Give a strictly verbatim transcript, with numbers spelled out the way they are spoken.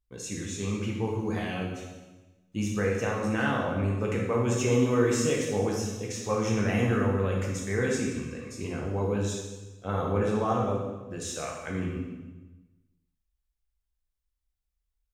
But so you're seeing people who have these breakdowns now. I mean, look at what was January sixth. What was the explosion of anger over like conspiracies and things? You know, what was uh, what is a lot about this stuff? I mean,